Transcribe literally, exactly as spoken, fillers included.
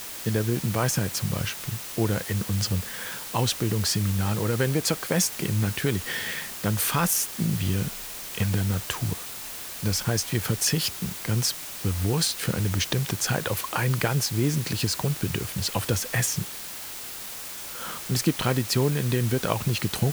in der wilden Weisheit zum Beispiel oder in unseren Ausbildungsseminaren oder wenn wir zur Quest gehen, natürlich, dann fasten wir in der Natur. Das heißt, wir verzichten ganz bewusst für eine bestimmte Zeit auf ein ganz wesentliches Grundbedürfnis, auf das Essen. Und es gibt Traditionen, in denen wird auch nicht getrunken